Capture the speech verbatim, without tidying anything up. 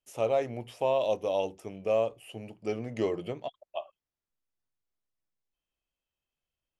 Saray Mutfağı adı altında sunduklarını gördüm.